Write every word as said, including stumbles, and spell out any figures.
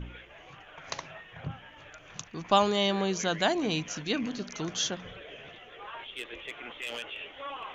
Выполняемые задания, и тебе будет лучше.